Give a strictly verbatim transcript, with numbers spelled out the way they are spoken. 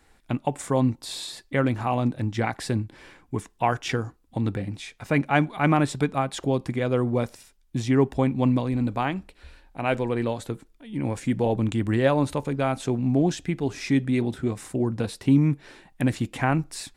And up front, Erling Haaland and Jackson with Archer on the bench. I think I I managed to put that squad together with zero point one million in the bank, and I've already lost a you know a few bob on Gabriel and stuff like that. So most people should be able to afford this team, and if you can't,